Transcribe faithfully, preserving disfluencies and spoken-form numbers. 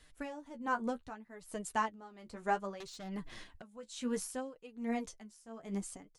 Freyl had not looked on her since that moment of revelation, of which she was so ignorant and so innocent.